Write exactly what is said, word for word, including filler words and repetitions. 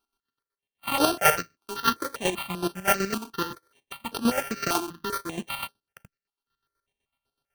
However, the application was very limited to the commercial film business.